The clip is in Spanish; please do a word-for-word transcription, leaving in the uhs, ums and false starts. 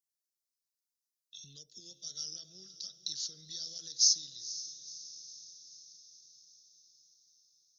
No pudo pagar la multa y fue enviado al exilio.